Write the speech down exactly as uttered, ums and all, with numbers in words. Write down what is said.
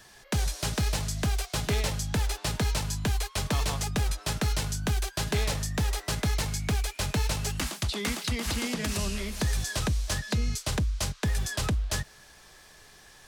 Cheat, cheat, cheat, and no need.